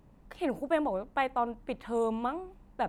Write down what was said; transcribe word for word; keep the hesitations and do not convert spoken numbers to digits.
เห็นครูเปรมบอกว่าไปตอนปิดเทอมมั้งแบบ